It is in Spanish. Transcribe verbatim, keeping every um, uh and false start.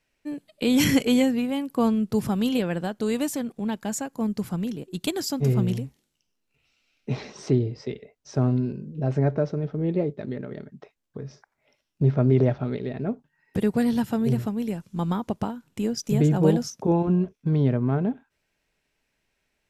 Ellas, ellas viven con tu familia, ¿verdad? Tú vives en una casa con tu familia. ¿Y quiénes son tu familia? Eh, sí, sí, son las gatas son mi familia y también obviamente, pues mi familia, familia, ¿no? Pero ¿cuál es la familia, Eh, familia? ¿Mamá, papá, tíos, tías, Vivo abuelos? con mi hermana